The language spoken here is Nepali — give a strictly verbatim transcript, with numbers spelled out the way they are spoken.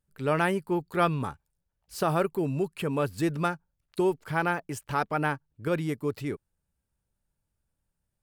लडाइँको क्रममा सहरको मुख्य मस्जिदमा तोपखाना स्थापना गरिएको थियो।